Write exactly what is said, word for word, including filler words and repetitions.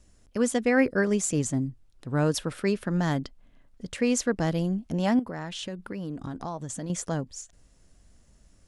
It was a very early season. The roads were free from mud. The trees were budding, and the young grass showed green on all the sunny slopes.